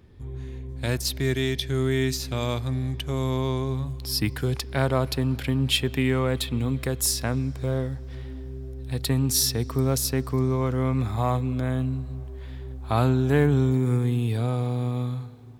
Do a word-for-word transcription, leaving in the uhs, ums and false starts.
Et Spiritui Sancto, sicut erat in principio et nunc et semper, et in saecula saeculorum. Amen. Alleluia.